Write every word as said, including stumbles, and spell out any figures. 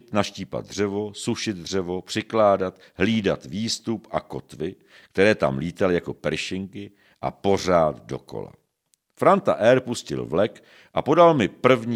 naštípat dřevo, sušit dřevo, přikládat, hlídat výstup a kotvy, které tam lítaly jako peršinky a pořád dokola. Franta Air pustil vlek a podal mi první